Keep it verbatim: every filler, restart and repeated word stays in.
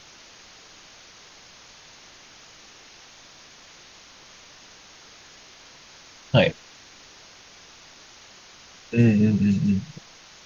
はい。うんうんうんうん。